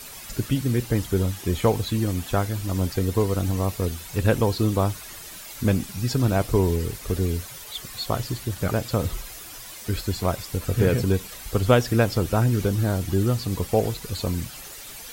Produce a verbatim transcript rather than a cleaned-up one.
stabile midtbanespiller. Det er sjovt at sige om Xhaka, når man tænker på, hvordan han var for et halvt år siden bare. Men ligesom han er på, på det schweiziske ja. landshold, Østrig-Schweiz, der forfærder til lidt. På det schweiziske landshold, der er han jo den her leder, som går forrest, og som